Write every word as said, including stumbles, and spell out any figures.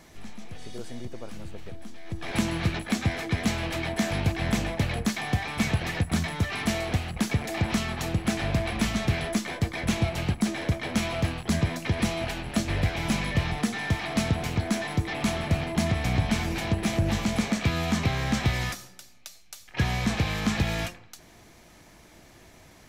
Así que los invito para que no se lo pierdan.